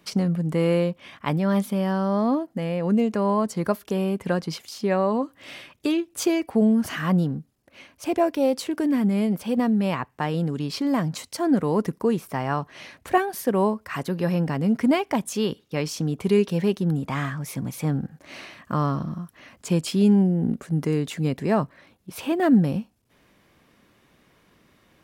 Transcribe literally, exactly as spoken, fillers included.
시는 분들 안녕하세요. 네, 오늘도 즐겁게 들어주십시오. 일칠공사 님. 새벽에 출근하는 세남매 아빠인 우리 신랑 추천으로 듣고 있어요. 프랑스로 가족여행 가는 그날까지 열심히 들을 계획입니다. 웃음 웃음. 어, 제 지인분들 중에도요. 세남매